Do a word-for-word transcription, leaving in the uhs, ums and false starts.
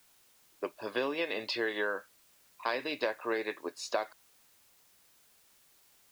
The pavilion interior highly decorated with stucco